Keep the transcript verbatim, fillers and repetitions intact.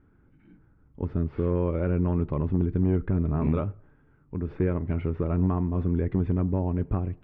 Och sen så är det någon utav dem som är lite mjukare än den andra. Mm. Och då ser de kanske så här en mamma som leker med sina barn i parken.